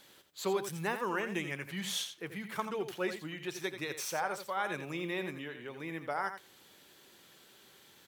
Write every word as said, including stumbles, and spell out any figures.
So it's never ending, and if you if you come to a place where you just get satisfied and lean in and you're, you're leaning back,